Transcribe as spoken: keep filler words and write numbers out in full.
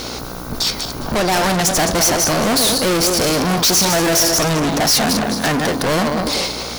Hola, buenas tardes a todos. Este, muchísimas gracias por la invitación, ante todo.